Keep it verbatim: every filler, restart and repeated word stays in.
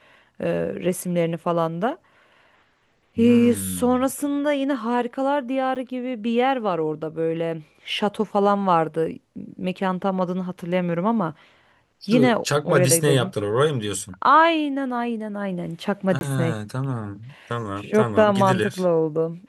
e, resimlerini falan da. Ee, Hmm. sonrasında yine Harikalar Diyarı gibi bir yer var orada, böyle şato falan vardı. Mekan tam adını hatırlayamıyorum ama yine Şu çakma oraya da Disney gidelim. yaptılar orayı mı diyorsun? Aynen aynen aynen, çakma Disney. Ha, tamam. Tamam. Çok Tamam. daha mantıklı Gidilir. oldu.